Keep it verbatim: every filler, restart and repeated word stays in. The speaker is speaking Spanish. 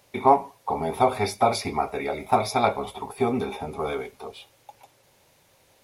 Comenzó a gestarse y materializarse la construcción del centro de eventos.